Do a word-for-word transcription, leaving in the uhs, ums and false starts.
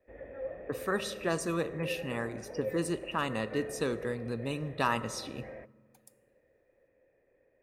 The first Jesuit missionaries to visit China did so during the Ming Dynasty.